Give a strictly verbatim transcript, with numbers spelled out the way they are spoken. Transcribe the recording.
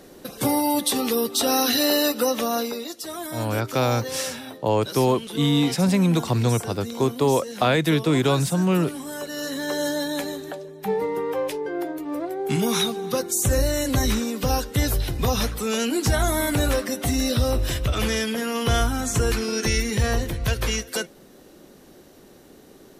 어, 약간 어, 또 이 선생님도 감동을 받았고 또 아이들도 이런 선물